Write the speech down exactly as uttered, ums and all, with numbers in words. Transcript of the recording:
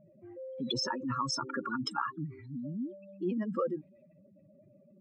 dem das eigene Haus abgebrannt war. Mhm. Ihnen wurde